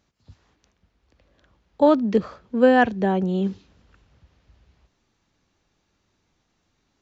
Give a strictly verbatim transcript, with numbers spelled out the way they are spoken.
отдых в иордании